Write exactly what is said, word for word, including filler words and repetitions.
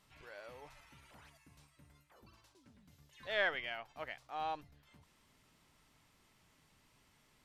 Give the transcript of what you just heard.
Bro. There we go. Okay, um...